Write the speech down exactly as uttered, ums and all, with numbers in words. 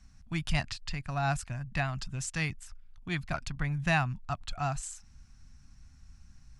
We can't take Alaska down to the States. We've got to bring them up to us.